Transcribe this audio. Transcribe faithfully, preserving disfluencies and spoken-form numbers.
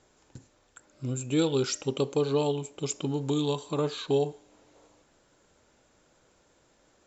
ну сделай что то пожалуйста чтобы было хорошо